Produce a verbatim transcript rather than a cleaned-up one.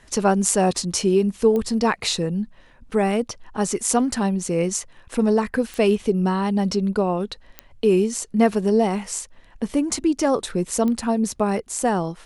of uncertainty in thought and action, bred, as it sometimes is, from a lack of faith in man and in God, is, nevertheless, a thing to be dealt with sometimes by itself,